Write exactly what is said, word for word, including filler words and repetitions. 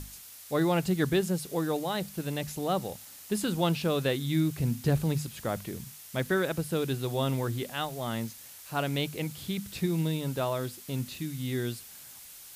or you want to take your business or your life to the next level, this is one show that you can definitely subscribe to. My favorite episode is the one where he outlines how to make and keep two million dollars in two years